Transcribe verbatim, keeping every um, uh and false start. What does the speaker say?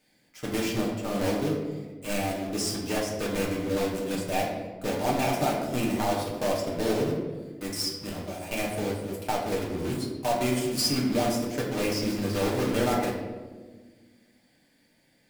traditional turnover, and this suggests there may be more than just that going on. Now, it's not a clean house across the board. It's, you know, a handful of, of calculated moves. I'll be interested to see once the triple A season is over. They're not going to